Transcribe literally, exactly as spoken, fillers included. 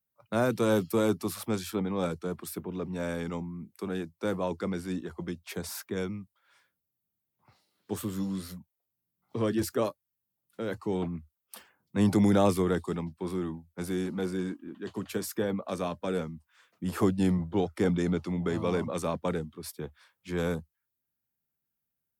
Ne, to je, to je to, co jsme řešili minulé, to je prostě podle mě jenom, to, ne, to je válka mezi jakoby Českem, posuzuju z hlediska, jako, není to můj názor, jako jenom pozoru, mezi, mezi jako Českem a Západem, východním blokem, dejme tomu bývalým, a Západem prostě, že